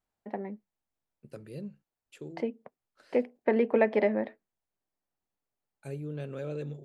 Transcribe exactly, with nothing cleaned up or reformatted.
También. ¿También? Chu. Sí. ¿Qué película quieres ver? Hay una nueva de Mo